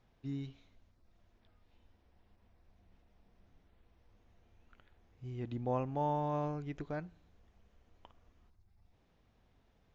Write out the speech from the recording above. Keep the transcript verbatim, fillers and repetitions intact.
Di iya di mall-mall gitu kan.